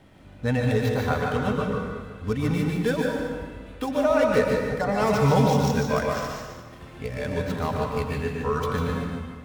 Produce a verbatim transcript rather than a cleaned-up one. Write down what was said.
then it is to have it delivered. What do you need to do? Do what I did. Got an osmosis device. Yeah, it looks complicated at first, and then